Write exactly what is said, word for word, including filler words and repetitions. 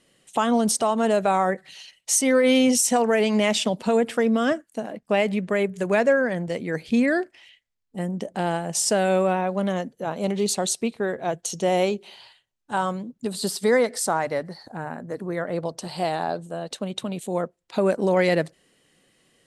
final installment of our series celebrating National Poetry Month. Uh, glad you braved the weather and that you're here. And uh, so I want to uh, introduce our speaker uh, today. Um, I was just very excited uh, that we are able to have the twenty twenty-four Poet Laureate of